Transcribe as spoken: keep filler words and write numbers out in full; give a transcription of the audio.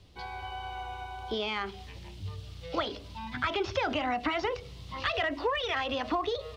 Yeah. Wait, I can still get her a present. I got a great idea, Pokey.